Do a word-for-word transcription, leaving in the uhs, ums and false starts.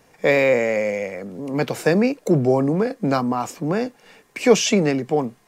Ε, με το Θέμη κουμπώνουμε να μάθουμε ποιος είναι λοιπόν